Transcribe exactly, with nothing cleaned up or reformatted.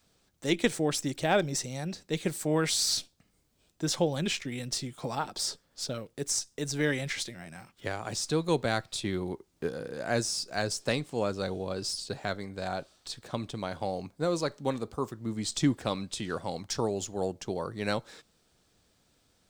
they could force the academy's hand. They could force this whole industry into collapse. So it's it's very interesting right now. Yeah, I still go back to uh, as as thankful as I was to having that to come to my home. That was like one of the perfect movies to come to your home, Trolls World Tour, you know?